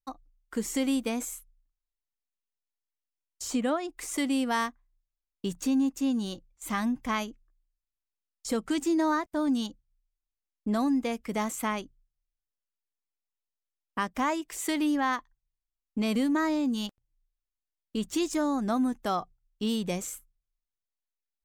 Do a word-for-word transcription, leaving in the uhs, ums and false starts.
薬です。白い薬はいちにちにさんかい、食事の後に飲んでください。赤い薬は寝る前にいち錠飲むといいです。